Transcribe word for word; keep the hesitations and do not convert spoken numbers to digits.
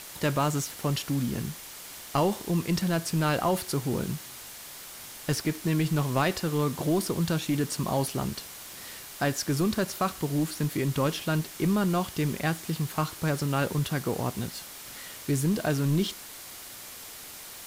auf der Basis von Studien. Auch um international aufzuholen. Es gibt nämlich noch weitere große Unterschiede zum Ausland. Als Gesundheitsfachberuf sind wir in Deutschland immer noch dem ärztlichen Fachpersonal untergeordnet. Wir sind also nicht